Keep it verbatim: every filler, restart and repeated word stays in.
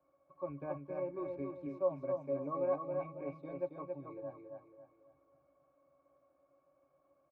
contraste de luces y sombras se logra una impresión de profundidad.